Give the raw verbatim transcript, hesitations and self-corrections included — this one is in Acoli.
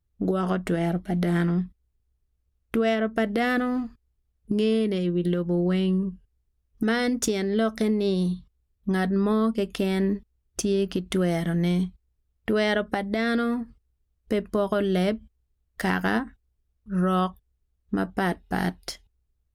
gwoko twero pa dano. Twero pa dano ngene i wi lobo weng. Man tyen lokke ni ngat mo keken tye ki twerone. Twero pa dano pe poko leb, kaka, rok mapat pat.